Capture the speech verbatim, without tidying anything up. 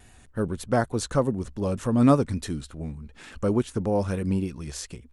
Herbert's back was covered with blood from another contused wound, by which the ball had immediately escaped.